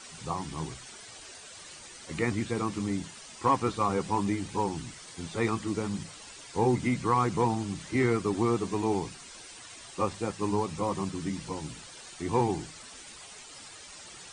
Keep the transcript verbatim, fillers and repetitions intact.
thou knowest. Again he said unto me, Prophesy upon these bones, and say unto them, O ye dry bones, hear the word of the Lord. Thus saith the Lord God unto these bones, Behold,